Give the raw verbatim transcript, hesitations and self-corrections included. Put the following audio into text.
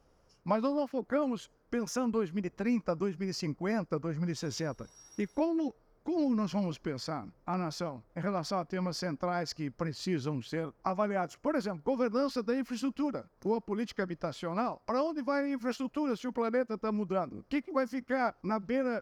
Mas nós não focamos pensando dois mil e trinta, dois mil e cinquenta, dois mil e sessenta. E como, como nós vamos pensar a nação em relação a temas centrais que precisam ser avaliados? Por exemplo, governança da infraestrutura ou a política habitacional. Para onde vai a infraestrutura se o planeta está mudando? O que, que vai ficar na beira